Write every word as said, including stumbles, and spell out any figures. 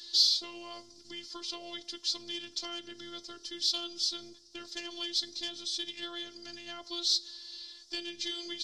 So uh, we first of all, we took some needed time to be with our two sons and their families in Kansas City area and Minneapolis. Then in June, we